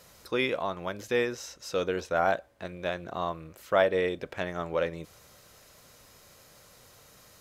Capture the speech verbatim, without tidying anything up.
on Wednesdays, so there's that, and then um, Friday, depending on what I need.